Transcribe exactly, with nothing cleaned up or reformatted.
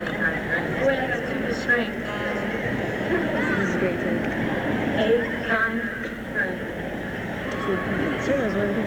Super strength. This is great too. Eight, nine, nine.